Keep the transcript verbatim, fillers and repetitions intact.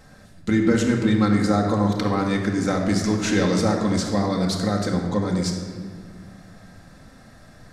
Pri bežne prijímaných zákonoch trvá niekedy zápis dlhšie, ale zákony schválené v skrátenom konaní